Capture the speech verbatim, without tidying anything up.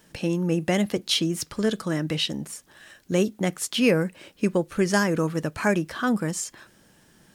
Payne may benefit Xi's political ambitions. Late next year, he will preside over the party congress,